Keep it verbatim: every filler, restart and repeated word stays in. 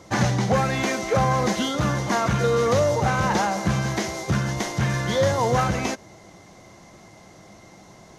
What are you gonna do after a while? Yeah, what are you